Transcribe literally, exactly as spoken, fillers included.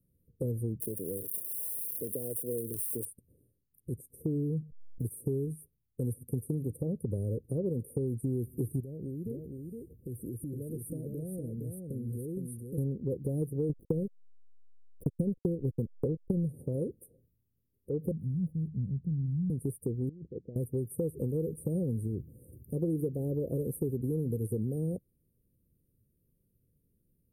every good word. So God's word is just, it's true, it's His, and if you continue to talk about it, I would encourage you, if, if you don't read it, don't read it if, if you never sat down and engaged in what God's word says, to come to it with an open heart, open eyes, and open mind, just to read what God's word says, and let it challenge you. I believe the Bible, I didn't say at the beginning, but is a map